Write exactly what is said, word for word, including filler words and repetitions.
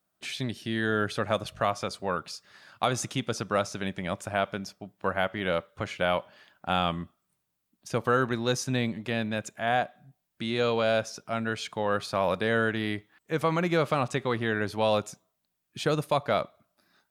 Interesting to hear sort of how this process works. Obviously, keep us abreast of anything else that happens. We're happy to push it out. Um, so for everybody listening, again, that's at B O S underscore solidarity. If I'm going to give a final takeaway here as well, it's show the fuck up.